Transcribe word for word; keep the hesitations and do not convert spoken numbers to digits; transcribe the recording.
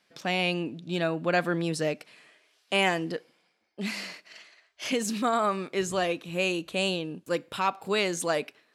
playing, you know, whatever music. And his mom is like, hey, Kane, like pop quiz, like,